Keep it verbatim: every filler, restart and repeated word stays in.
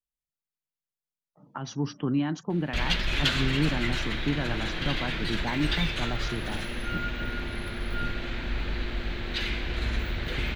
Els bostonians congregats exigiren la sortida de les tropes britàniques de la ciutat.